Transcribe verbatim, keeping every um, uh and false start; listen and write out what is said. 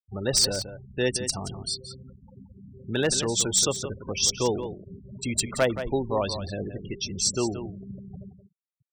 Melissa thirty times. Melissa also suffered a crushed skull due to Craig pulverising her with a kitchen stool.